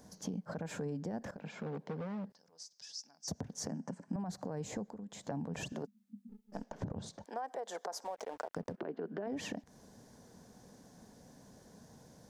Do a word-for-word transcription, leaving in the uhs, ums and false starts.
хорошо едят, хорошо выпивают. Рост шестнадцать процентов. Но Москва еще круче, там больше двадцать процентов роста. Но опять же посмотрим, как это пойдет дальше.